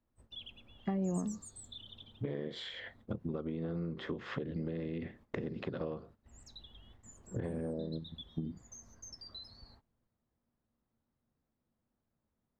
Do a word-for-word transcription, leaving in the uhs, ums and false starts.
ايوه. ماشي. يلا بينا نشوف فيلم تاني كده. اه آه،